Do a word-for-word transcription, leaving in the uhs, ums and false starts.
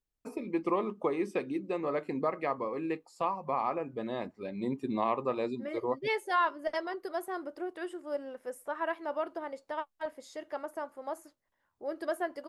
بس البترول كويسة جدا، ولكن برجع بقول لك صعبة على البنات، لأن أنت النهاردة لازم م- تروحي. ليه صعب؟ زي ما انتوا مثلا بتروحوا تعيشوا في ال- في الصحراء، احنا برضو هنشتغل في الشركة مثلا في مصر، وانتوا مثلا